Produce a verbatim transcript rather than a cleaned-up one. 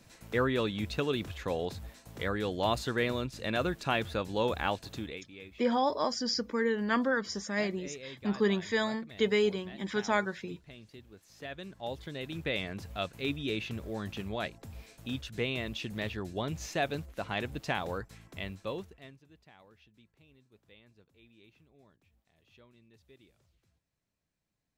aerial utility patrols, aerial law surveillance, and other types of low-altitude aviation. The Hall also supported a number of societies, including film, debating, and photography. Painted with seven alternating bands of aviation orange and white. Each band should measure one-seventh the height of the tower, and both ends of the tower should be painted with bands of aviation orange, as shown in this video.